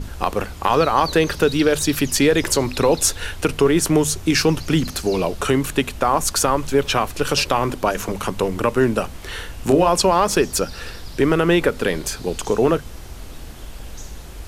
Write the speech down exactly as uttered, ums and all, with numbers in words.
Aber aller angedenkten Diversifizierung zum Trotz, der Tourismus ist und bleibt wohl auch künftig das gesamtwirtschaftliche Standbein vom Kanton Graubünden. Wo also ansetzen? Bei einem Megatrend, wo die Corona